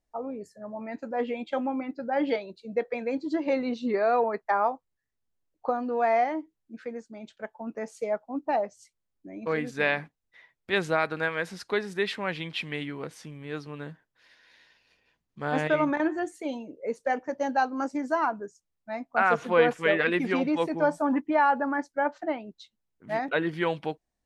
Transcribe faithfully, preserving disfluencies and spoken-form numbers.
falo isso, né? O momento da gente é o momento da gente, independente de religião e tal, quando é, infelizmente, para acontecer, acontece, né? Pois é, pesado, né? Mas essas coisas deixam a gente meio assim mesmo, né? Mas, Mas pelo menos assim, espero que você tenha dado umas risadas, né? Com ah, essa foi, situação, foi, aliviou um pouco. Que vire situação de piada mais pra frente, né? Aliviou um pouco